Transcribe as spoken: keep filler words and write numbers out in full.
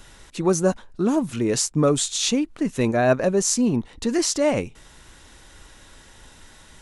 She was the loveliest, most shapely thing I have ever seen to this day.